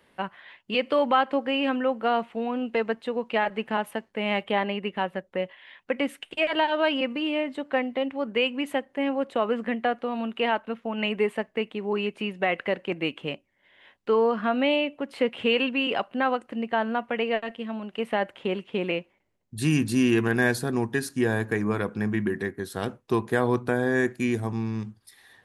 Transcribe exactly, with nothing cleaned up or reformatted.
अ, ये तो बात हो गई, हम लोग अ, फोन पे बच्चों को क्या दिखा सकते हैं क्या नहीं दिखा सकते। बट इसके अलावा ये भी है, जो कंटेंट वो देख भी सकते हैं, वो चौबीस घंटा तो हम उनके हाथ में फोन नहीं दे सकते कि वो ये चीज बैठ करके देखें। तो हमें कुछ खेल भी, अपना वक्त निकालना पड़ेगा कि हम उनके साथ खेल खेले। जी जी, ये मैंने ऐसा नोटिस किया है कई बार अपने भी बेटे के साथ। तो क्या होता है कि हम